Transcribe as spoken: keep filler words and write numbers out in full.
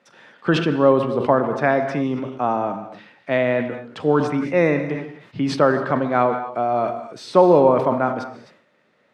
Christian Rose was a part of a tag team, um, and towards the end, he started coming out uh, solo, if I'm not mistaken.